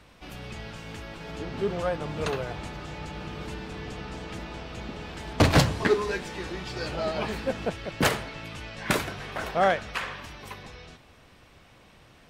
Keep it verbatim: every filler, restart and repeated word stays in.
Good one right in the middle there. My little legs can't reach that high. All right.